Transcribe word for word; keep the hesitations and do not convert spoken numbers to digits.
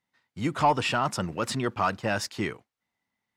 You call the shots on what's in your podcast queue.